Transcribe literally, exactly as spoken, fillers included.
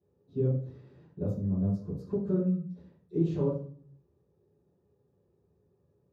Hier, lass mich mal ganz kurz gucken. Ich schaue